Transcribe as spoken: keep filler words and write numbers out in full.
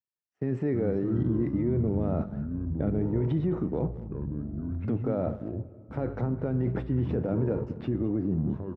先生が言うのは、あの四字熟語とかか簡単に口にしちゃダメだって、中国人に。